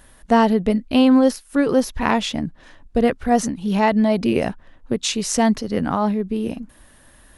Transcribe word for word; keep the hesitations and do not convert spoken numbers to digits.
That had been aimless, fruitless passion, but at present he had an idea, which she scented in all her being.